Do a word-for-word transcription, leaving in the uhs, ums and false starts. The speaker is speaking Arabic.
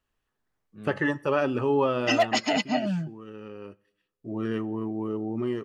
إمم. فاكر أنت بقى اللي هو ما تخافيش و و و و وم